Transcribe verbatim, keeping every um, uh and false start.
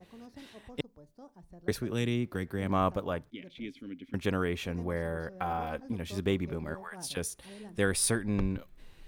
very sweet lady, great grandma, but like, yeah, she is from a different generation where, uh, you know, she's a baby boomer, where it's just there are certain